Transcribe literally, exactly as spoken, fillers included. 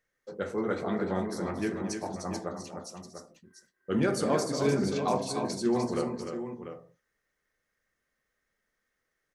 erfolgreich angewandt, sondern hier kommt es auch ganz praktisch mit. Bei mir hat es so ausgesehen, wenn ich Autoselektion oder, oder, oder